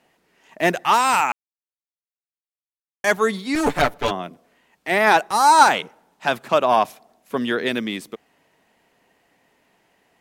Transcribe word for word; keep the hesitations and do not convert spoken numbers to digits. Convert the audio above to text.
And I, wherever you have gone, and I have cut off from your enemies.